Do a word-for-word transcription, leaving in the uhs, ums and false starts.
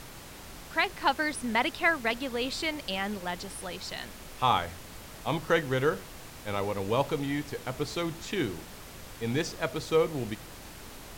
Craig covers Medicare regulation and legislation. Hi, I'm Craig Ritter, and I want to welcome you to episode two. In this episode, we'll be